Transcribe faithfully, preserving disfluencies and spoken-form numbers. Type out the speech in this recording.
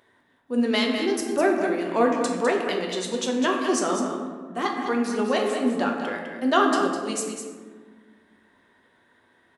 When the man commits burglary in order to break images which are not his own, that brings it away from the doctor and on to the police.